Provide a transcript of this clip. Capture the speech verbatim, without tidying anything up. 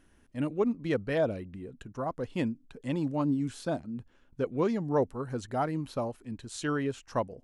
And it wouldn't be a bad idea to drop a hint to anyone you send that William Roper has got himself into serious trouble.